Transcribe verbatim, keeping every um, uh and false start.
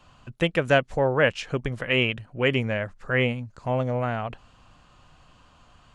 But think of that poor wretch, hoping for aid, waiting there, praying, calling aloud.